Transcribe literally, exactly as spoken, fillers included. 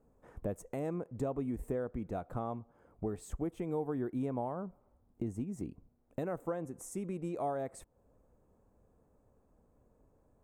That's m w therapy dot com, where switching over your E M R is easy. And our friends at C B D R X